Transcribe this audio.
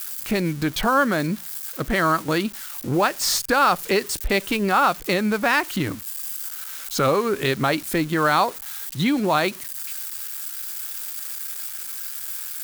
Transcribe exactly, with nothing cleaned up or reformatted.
can determine, apparently, what stuff it's picking up in the vacuum. So it might figure out you like